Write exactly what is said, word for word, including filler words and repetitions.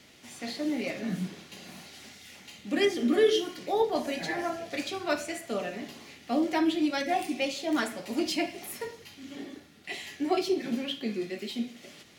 Совершенно верно. Брыж, брыжут оба, причем, причем во все стороны. По-моему, там уже не вода, а кипящее масло получается. Но очень друг дружку любят. Очень